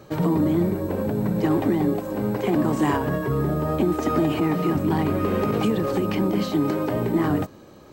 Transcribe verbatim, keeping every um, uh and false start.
Foam in, don't rinse, tangles out. Instantly hair feels light, beautifully conditioned. Now it's